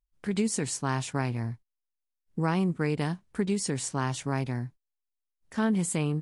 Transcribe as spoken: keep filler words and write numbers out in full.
producer slash writer. Ryan Breda, producer slash writer. Khan Hussein,